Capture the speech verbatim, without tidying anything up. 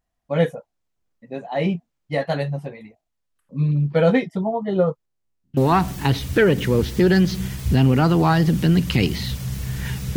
por eso. Entonces ahí ya tal vez no se vería. Mm, pero sí, supongo que los... more as spiritual students than would otherwise have been the case.